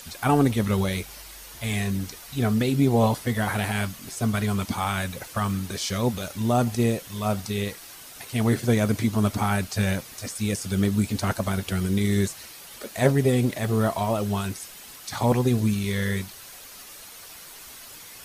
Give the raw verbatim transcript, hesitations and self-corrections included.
I don't want to give it away. And, you know, maybe we'll figure out how to have somebody on the pod from the show, but loved it, loved it. I can't wait for the other people on the pod to, to see it so that maybe we can talk about it during the news. But Everything, Everywhere, All at Once, totally weird.